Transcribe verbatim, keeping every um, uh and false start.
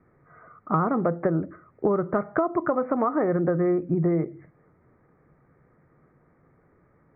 ஆரம்பத்தில் ஒரு தற்காப்பு கவசமாக இருந்தது இது.